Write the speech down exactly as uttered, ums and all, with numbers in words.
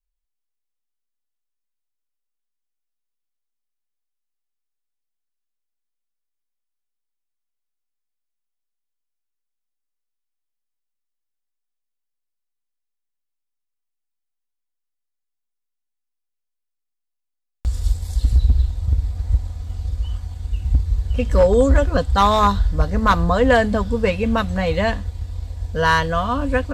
Cái củ rất là to và cái mầm mới lên thôi quý vị. Cái mầm này đó là nó rất là